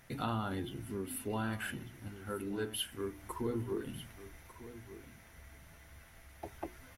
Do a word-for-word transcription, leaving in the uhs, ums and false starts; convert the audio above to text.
Her eyes were flashing and her lips were quivering.